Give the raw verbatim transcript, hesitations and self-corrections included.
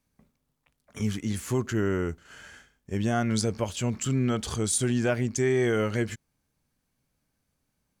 il, il faut que eh bien, nous apportions toute notre solidarité euh, républicaine